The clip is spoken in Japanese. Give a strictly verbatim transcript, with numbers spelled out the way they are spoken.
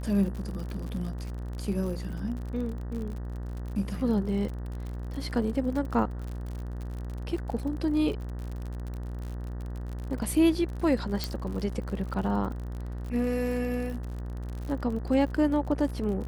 喋る言葉と大人って違うじゃない、うんうん、みたいな。そうだね、確かに。でもなんか結構本当になんか政治っぽい話とかも出てくるから、へー、なんかもう子役の子たちも